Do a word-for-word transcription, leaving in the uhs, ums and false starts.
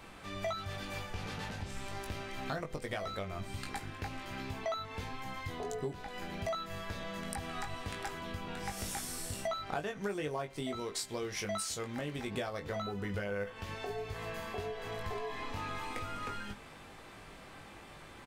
I'm gonna put the Gallic Gun on. Ooh. I didn't really like the Evil Explosions, so maybe the Gallic Gun would be better.